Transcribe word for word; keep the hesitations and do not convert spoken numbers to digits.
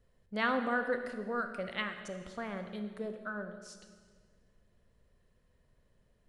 Now Margaret could work and act and plan in good earnest.